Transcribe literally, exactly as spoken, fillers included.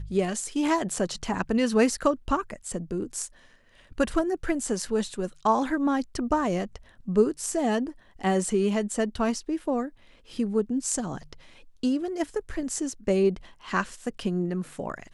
Yes, he had such a tap in his waistcoat pocket, said Boots. But when the princess wished with all her might to buy it, Boots said, as he had said twice before, he wouldn't sell it, even if the princess bade half the kingdom for it.